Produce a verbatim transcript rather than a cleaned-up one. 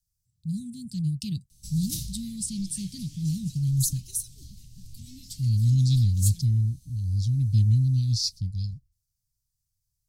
日本文化における間の重要性についての講演を行いました。まあ、日本人には間という、まあ、非常に微妙な意識が